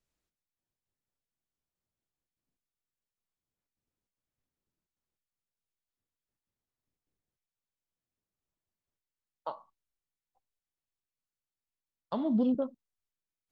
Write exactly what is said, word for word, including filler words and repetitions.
A- Ama bunda